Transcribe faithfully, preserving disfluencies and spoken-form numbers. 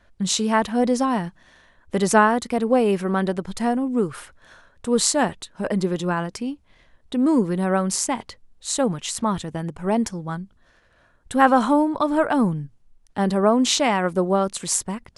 and she had her desire, the desire to get away from under the paternal roof, to assert her individuality, to move in her own set, so much smarter than the parental one, to have a home of her own, and her own share of the world's respect,